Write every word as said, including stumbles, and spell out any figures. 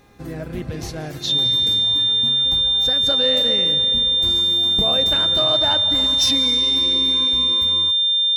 A ripensarci, senza avere poi tanto da dirci.